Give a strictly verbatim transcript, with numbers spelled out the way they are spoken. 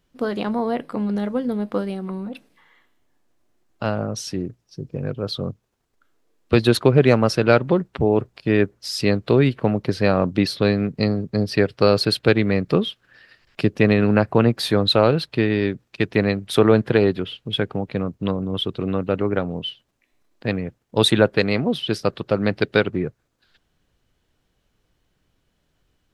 Podría mover como un árbol, no me podría mover. Ah, sí, sí, tienes razón. Pues yo escogería más el árbol porque siento y como que se ha visto en, en, en ciertos experimentos que tienen una conexión, ¿sabes? Que, que tienen solo entre ellos. O sea, como que no, no, nosotros no la logramos tener. O si la tenemos, está totalmente perdida.